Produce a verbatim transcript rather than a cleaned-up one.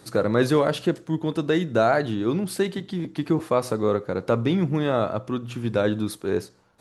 cara, mas eu acho que é por conta da idade. Eu não sei o que, que, que que eu faço agora, cara. Tá bem ruim a, a produtividade dos pés.